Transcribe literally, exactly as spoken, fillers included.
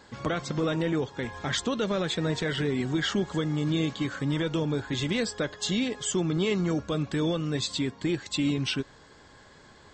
Праца была нялёгкай. А што давалася найцяжэй? Вышукванне нейкіх невядомых звестак ці сумненне ў пантэоннасці тых ці іншых?